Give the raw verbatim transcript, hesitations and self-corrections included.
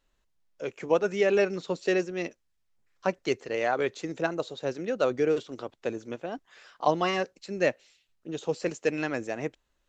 E, Küba'da diğerlerinin sosyalizmi hak getire ya. Böyle Çin falan da sosyalizm diyor da görüyorsun kapitalizmi falan. Almanya için de önce sosyalist denilemez yani. Hep